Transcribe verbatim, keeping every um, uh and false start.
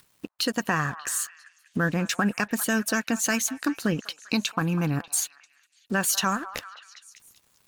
To the facts. Murder in twenty episodes are concise and complete in twenty minutes. Less talk,